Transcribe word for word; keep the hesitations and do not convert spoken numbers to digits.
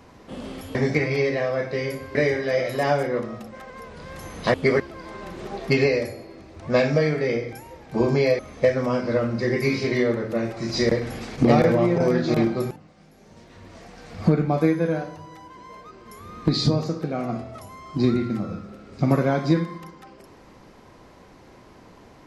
അനുഗ്രഹീയരാവട്ടെ. ഇവിടെയുള്ള എല്ലാവരും ഇത് നന്മയുടെ ഭൂമിയായി എന്ന് മാത്രം ജഗദീശ്വരിയോട് പ്രാർത്ഥിച്ച് ഒരു മതേതര വിശ്വാസത്തിലാണ് ജീവിക്കുന്നത് നമ്മുടെ രാജ്യം.